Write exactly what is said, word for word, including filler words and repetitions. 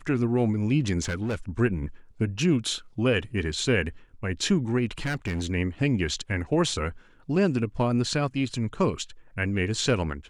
After the Roman legions had left Britain, the Jutes, led, it is said, by two great captains named Hengist and Horsa, landed upon the southeastern coast and made a settlement.